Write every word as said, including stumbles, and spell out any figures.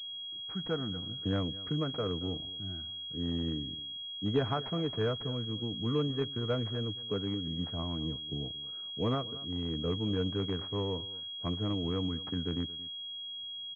풀 자르려고요? 그냥 풀만 자르고, 네. 이, 이게 하청에 재하청을 주고, 물론 이제 그 당시에는 국가적인 위기 상황이었고, 워낙 이 넓은 면적에서 방사능 오염 물질들이